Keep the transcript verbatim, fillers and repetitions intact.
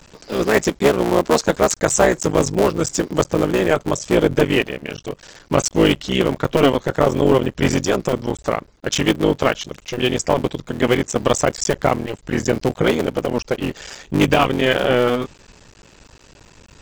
Вы знаете, первый мой вопрос как раз касается возможности восстановления атмосферы доверия между Москвой и Киевом, которая вот как раз на уровне президентов двух стран очевидно утрачена. Причем я не стал бы тут, как говорится, бросать все камни в президента Украины, потому что и недавнее... Э